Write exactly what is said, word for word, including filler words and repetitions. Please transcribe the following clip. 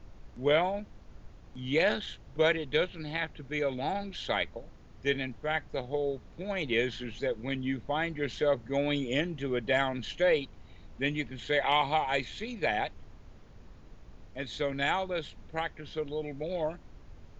Well, yes, but it doesn't have to be a long cycle. That in fact the whole point is is that when you find yourself going into a down state, then you can say, aha, I see that. And so now let's practice a little more